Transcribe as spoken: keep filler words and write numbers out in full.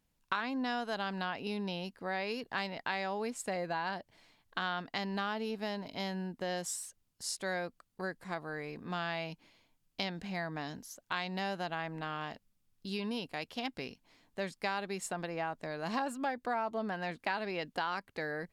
I know that I'm not unique, right? I, I always say that. Um, and not even in this stroke recovery, my impairments, I know that I'm not unique. I can't be. There's got to be somebody out there that has my problem, and there's got to be a doctor